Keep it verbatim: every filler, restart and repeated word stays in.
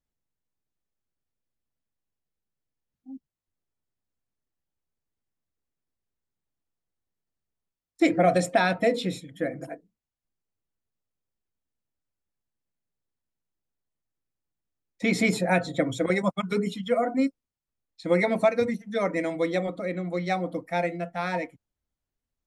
Sì, però d'estate ci si, cioè, dai. Sì, sì, sì, ah, diciamo, se vogliamo fare dodici giorni, se vogliamo fare dodici giorni e non vogliamo, to- e non vogliamo toccare il Natale,